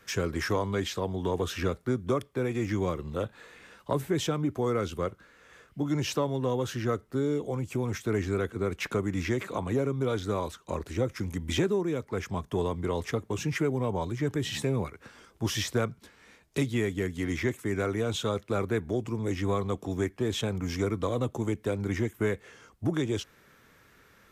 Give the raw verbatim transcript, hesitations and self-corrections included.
yükseldi. Şu anda İstanbul'da hava sıcaklığı dört derece civarında. Hafif esen bir Poyraz var. Bugün İstanbul'da hava sıcaklığı on iki on üç derecelere kadar çıkabilecek ama yarın biraz daha artacak. Çünkü bize doğru yaklaşmakta olan bir alçak basınç ve buna bağlı cephe sistemi var. Bu sistem Ege'ye gel gelecek ve ilerleyen saatlerde Bodrum ve civarında kuvvetli esen rüzgarı daha da kuvvetlendirecek ve bu gece